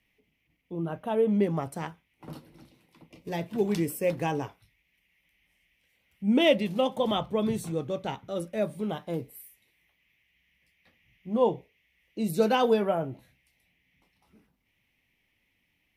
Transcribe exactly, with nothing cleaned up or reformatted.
una carry May matter like people wey dey sell gala. May did not come and promise your daughter as heaven and earth. No, it's the other way around.